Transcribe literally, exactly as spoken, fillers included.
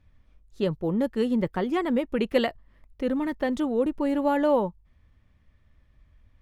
என் பொண்ணுக்கு இந்த கல்யாணமே பிடிக்கல, திருமணத்தன்று ஓடி போயிருவாளோ?